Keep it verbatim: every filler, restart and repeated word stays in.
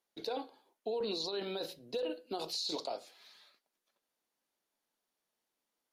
Ta ur neẓri ma tedder neɣ tesselqaf.